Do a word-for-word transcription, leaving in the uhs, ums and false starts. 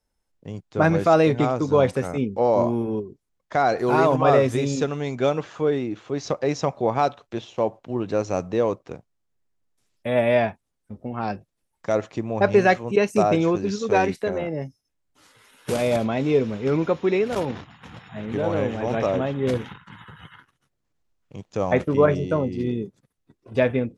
Então, Mas me mas você fala aí tem o que que tu razão, gosta, cara. assim. Ó, Tu... cara, eu Ah, lembro um uma vez, se eu rolezinho. não me engano, foi, foi São- é em São Conrado que o pessoal pula de asa delta. É, é. São Conrado. Cara, eu fiquei morrendo de Apesar que, assim, vontade tem de fazer outros isso aí, lugares também, cara. né? Ué, é maneiro, mano. Eu nunca pulei, não. Fiquei Ainda não, morrendo de mas eu acho vontade. maneiro. Então, Aí tu gosta, então, e de, de aventura.